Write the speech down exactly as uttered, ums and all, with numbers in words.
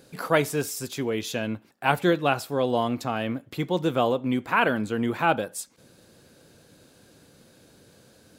crisis situation, after it lasts for a long time, people develop new patterns or new habits.